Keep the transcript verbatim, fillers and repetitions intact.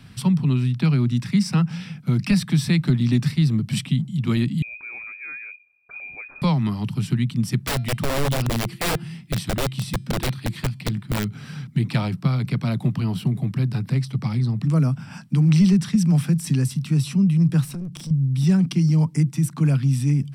pour nos auditeurs et auditrices, hein, euh, qu'est-ce que c'est que l'illettrisme, puisqu'il il doit y forme entre celui qui ne sait pas du tout lire ni écrire et celui qui sait peut-être écrire quelques, mais qui n'arrive pas, qui n'a pas la compréhension complète d'un texte, par exemple. Voilà. Donc l'illettrisme, en fait, c'est la situation d'une personne qui, bien qu'ayant été scolarisée